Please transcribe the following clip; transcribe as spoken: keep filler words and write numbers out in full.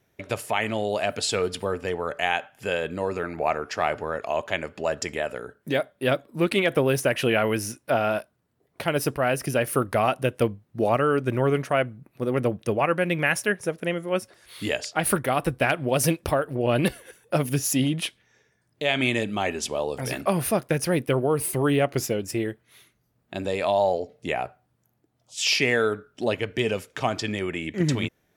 the final episodes where they were at the Northern Water Tribe, where it all kind of bled together. Yep, yep. Looking at the list, actually, I was uh, kind of surprised because I forgot that the water, the Northern Tribe, the, the, the Waterbending Master, is that what the name of it was? Yes. I forgot that that wasn't part one of the siege. Yeah, I mean, it might as well have been. Like, oh, fuck, that's right. There were three episodes here. And they all, yeah, shared like a bit of continuity between